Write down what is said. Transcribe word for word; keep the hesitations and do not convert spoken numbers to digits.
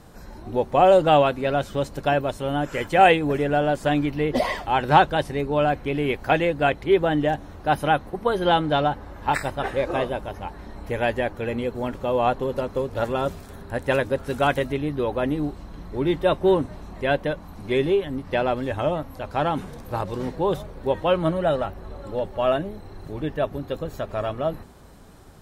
गोपाळ गावात याला स्वस्त काय बसला. त्याच्या आई वडिलाला सांगितले, अर्धा कासरे गोळा केले, एखादे गाठी बांधल्या, कासरा खूपच लांब झाला, हा कसा फेकायचा कसा. ते राजाकडे एक वंटका वाहत होता, तो धरला, त्याला गच्च गाठ दिली, दोघांनी उडी टाकून त्यात गेली आणि त्याला म्हणजे ह सखाराम घाबरून कोस गोपाळ म्हणू लागला. गोपाळाने उडी टाकून तकत सखारामला